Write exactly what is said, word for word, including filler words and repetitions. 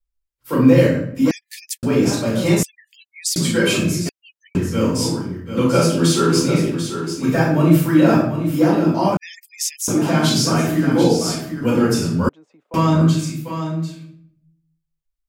From there, the app cuts waste by canceling subscriptions and your bills. No customer service needed. With that money freed up, the app will automatically set some cash aside for your goals, whether it's an emergency fund,